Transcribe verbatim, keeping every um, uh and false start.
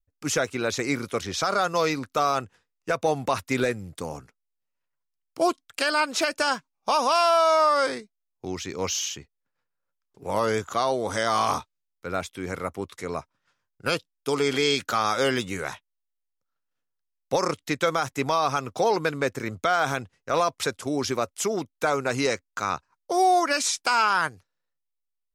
pysäkillä se irtosi saranoiltaan ja pompahti lentoon. Putkelan setä, hohoi, huusi Ossi. Voi kauheaa, pelästyi herra Putkela. Nyt tuli liikaa öljyä. Portti tömähti maahan kolmen metrin päähän ja lapset huusivat suut täynnä hiekkaa. Uudestaan!